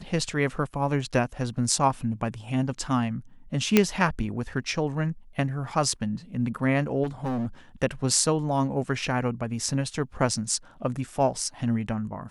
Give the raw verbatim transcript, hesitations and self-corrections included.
history of her father's death has been softened by the hand of time, and she is happy with her children and her husband in the grand old home that was so long overshadowed by the sinister presence of the false Henry Dunbar.